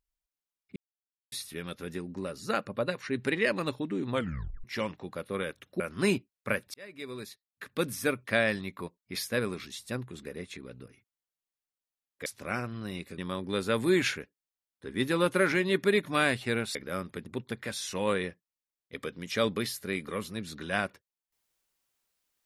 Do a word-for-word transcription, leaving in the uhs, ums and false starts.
И с удовольствием отводил глаза, попадавшие прямо на худую мальчонку, которая от кураны протягивалась к подзеркальнику и ставила жестянку с горячей водой. Как странно, и как поднимал глаза выше, то видел отражение парикмахера, когда он будто косое, и подмечал быстрый и грозный взгляд,